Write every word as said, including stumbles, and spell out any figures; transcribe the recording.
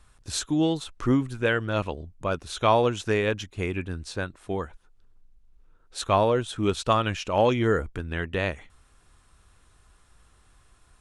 The schools proved their mettle by the scholars they educated and sent forth, scholars who astonished all Europe in their day.